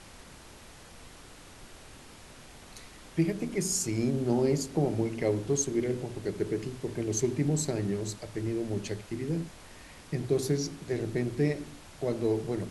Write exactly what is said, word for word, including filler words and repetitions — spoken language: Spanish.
Fíjate que sí, no es como muy cauto subir al Popocatépetl porque en los últimos años ha tenido mucha actividad. Entonces, de repente, cuando, bueno,